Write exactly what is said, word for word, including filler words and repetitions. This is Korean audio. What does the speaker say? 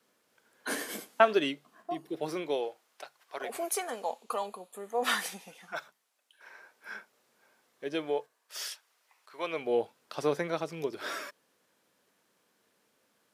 사람들이 어? 입고 벗은 거 딱 바로 어, 훔치는 거 그런 거 불법 아니에요? 이제 뭐 그거는 뭐 가서 생각하는 거죠.